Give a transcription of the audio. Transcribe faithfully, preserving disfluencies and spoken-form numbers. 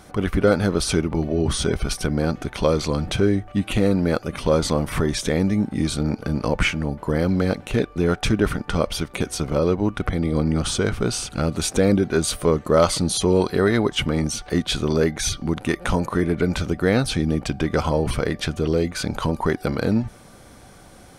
But if you don't have a suitable wall surface to mount the clothesline to, you can mount the clothesline freestanding using an optional ground mount kit. There are two different types of kits available depending on your surface. Uh, the standard is for grass and soil area, which means each of the legs would get concreted into the ground, so you need to dig a hole for each of the legs and concrete them in.